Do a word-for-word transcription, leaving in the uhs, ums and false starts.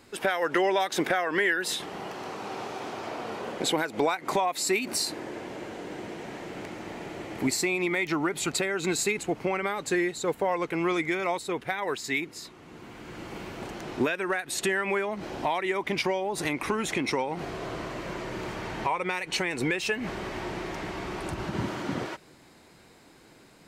There's power door locks and power mirrors. This one has black cloth seats. If we see any major rips or tears in the seats, we'll point them out to you. So far looking really good. Also power seats. Leather wrapped steering wheel, audio controls and cruise control. Automatic transmission.